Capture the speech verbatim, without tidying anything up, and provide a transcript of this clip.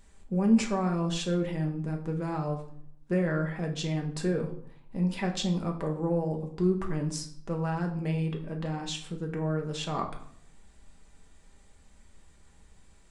One trial showed him that the valve there had jammed too, and catching up a roll of blueprints, the lad made a dash for the door of the shop.